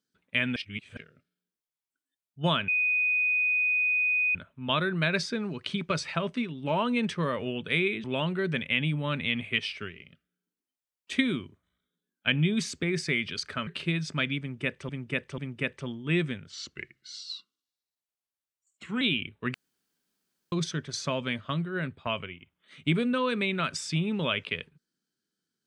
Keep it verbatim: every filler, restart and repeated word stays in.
and the future. One, modern medicine will keep us healthy long into our old age, longer than anyone in history. Two, a new space age has come. Kids might even get to get to get to live in space. Three, we're getting closer to solving hunger and poverty, even though it may not seem like it.